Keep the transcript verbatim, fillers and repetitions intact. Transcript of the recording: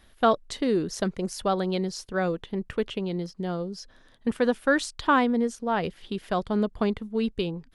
felt, too, something swelling in his throat and twitching in his nose, and for the first time in his life he felt on the point of weeping.